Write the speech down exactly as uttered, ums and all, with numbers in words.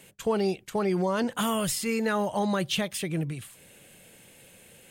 twenty twenty-one. Oh, see, now all my checks are going to be